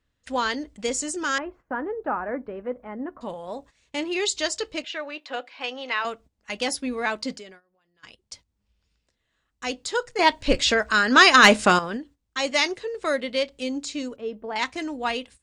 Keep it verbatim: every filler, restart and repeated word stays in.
One, this is my son and daughter, David and Nicole, and here's just a picture we took hanging out. I guess we were out to dinner one night. I took that picture on my iPhone. I then converted it into a black and white